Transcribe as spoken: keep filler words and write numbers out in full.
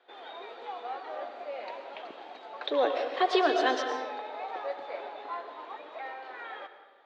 对，它基本上是。